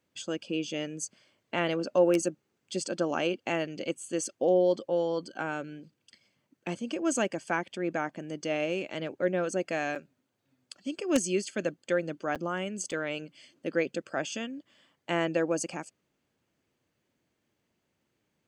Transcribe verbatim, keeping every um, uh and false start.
special occasions, and it was always a just a delight. And it's this old, old, um, I think it was like a factory back in the day, and it, or no, it was like a, I think it was used for the, during the bread lines during the Great Depression, and there was a cafe